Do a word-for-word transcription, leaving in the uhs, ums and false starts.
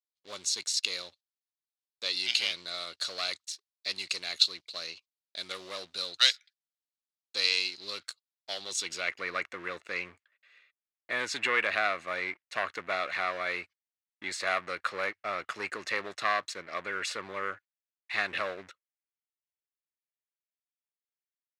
one sixth scale that you Mhm. can uh, collect and you can actually play, and they're well built. Right. They look almost exactly like the real thing, and it's a joy to have. I talked about how I used to have the collect uh, Coleco tabletops and other similar handheld